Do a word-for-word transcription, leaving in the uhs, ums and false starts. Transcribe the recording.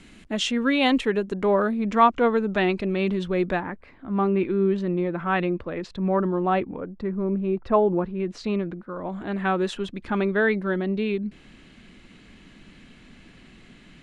As she re-entered at the door, he dropped over the bank and made his way back, among the ooze and near the hiding place, to Mortimer Lightwood, to whom he told what he had seen of the girl, and how this was becoming very grim indeed.